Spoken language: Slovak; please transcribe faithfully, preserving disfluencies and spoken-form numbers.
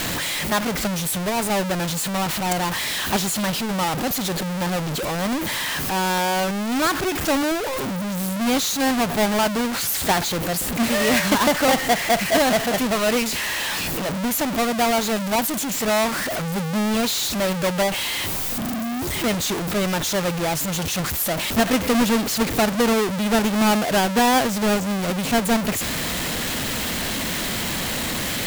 Napriek tomu, že som bola zaľúbená, že som bola frajera a že som aj chvíľu mala pocit, že to by mohol byť on. Uh, napriek tomu z dnešného pohľadu, z vtáčej perspektívy, ako ty hovoríš, by som povedala, že v dvadsiatich troch v dnešnej dobe neviem, či úplne má človek jasno, že čo chce. Napriek tomu, že svojich partnerov bývalých mám rada, s veľa z nimi vychádzam, tak